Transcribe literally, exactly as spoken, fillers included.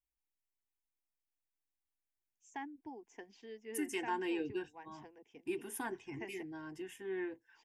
三步成诗，就是最简单的有一个完成的甜点，也不算甜点呐、啊，就是